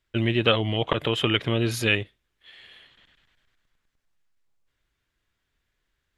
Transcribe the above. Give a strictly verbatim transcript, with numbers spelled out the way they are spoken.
الميديا ده او مواقع التواصل الاجتماعي دي ازاي؟